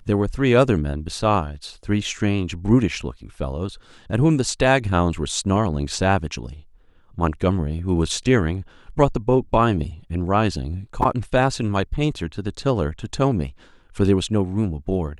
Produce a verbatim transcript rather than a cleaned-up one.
There were three other men besides, three strange, brutish-looking fellows, at whom the staghounds were snarling savagely. Montgomery, who was steering, brought the boat by me, and rising, caught and fastened my painter to the tiller to tow me, for there was no room aboard.